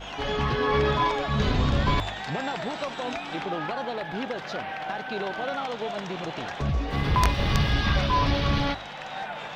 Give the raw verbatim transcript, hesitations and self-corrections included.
మొన్న భూకంపం, ఇప్పుడు వరదల భీభత్సం. టర్కీలో పద్నాలుగు మంది మృతి.